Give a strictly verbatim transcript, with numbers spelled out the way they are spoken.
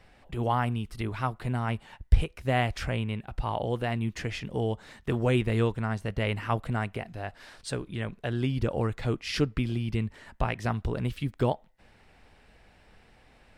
do I need to do? How can I pick their training apart, or their nutrition, or the way they organize their day, and how can I get there? So, you know, a leader or a coach should be leading by example. And if you've got